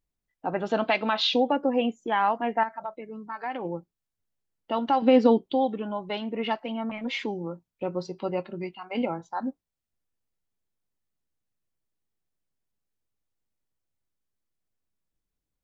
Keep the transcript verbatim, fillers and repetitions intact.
Talvez você não pegue uma chuva torrencial, mas vai acabar pegando uma garoa. Então, talvez outubro, novembro já tenha menos chuva, para você poder aproveitar melhor, sabe?